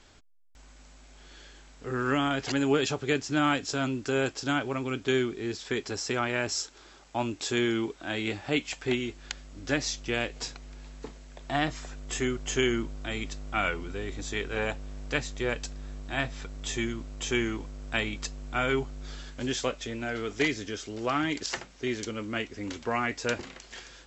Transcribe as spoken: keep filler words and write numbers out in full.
Right, I'm in the workshop again tonight, and uh, tonight what I'm going to do is fit a C I S onto a H P DeskJet F two two eight zero. There you can see it there, DeskJet F two two eight zero. And just to let you know, these are just lights. These are going to make things brighter.